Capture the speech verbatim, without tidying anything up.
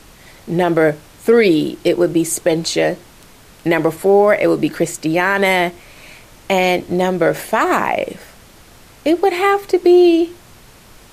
Number three, it would be Spencer. Number four, it would be Christiana. And number five, it would have to be